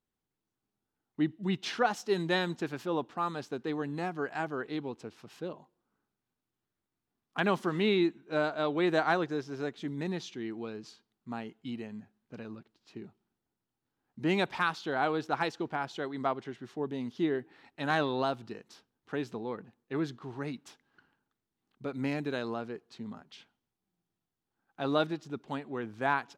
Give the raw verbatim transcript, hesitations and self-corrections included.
We, we trust in them to fulfill a promise that they were never, ever able to fulfill. I know for me, uh, a way that I looked at this is actually ministry was my Eden that I looked to. Being a pastor, I was the high school pastor at Wheaton Bible Church before being here, and I loved it. Praise the Lord. It was great. But man, did I love it too much. I loved it to the point where that